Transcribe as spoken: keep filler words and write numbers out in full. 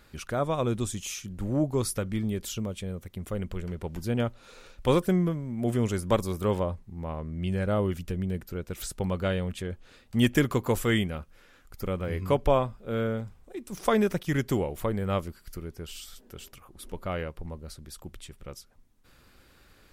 niż kawa, ale dosyć długo, stabilnie trzyma cię na takim fajnym poziomie pobudzenia. Poza tym mówią, że jest bardzo zdrowa, ma minerały, witaminy, które też wspomagają cię, nie tylko kofeina, która daje mhm. kopa. No i to fajny taki rytuał, fajny nawyk, który też, też trochę uspokaja, pomaga sobie skupić się w pracy.